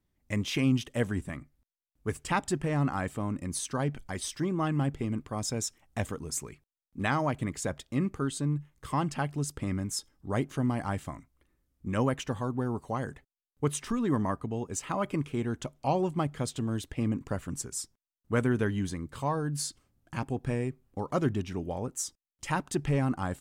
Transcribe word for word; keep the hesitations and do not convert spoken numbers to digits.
and changed everything. With Tap to Pay on iPhone and Stripe, I streamlined my payment process effortlessly. Now I can accept in-person, contactless payments right from my iPhone. No extra hardware required. What's truly remarkable is how I can cater to all of my customers' payment preferences. Whether they're using cards, Apple Pay, or other digital wallets, Tap to Pay on iPhone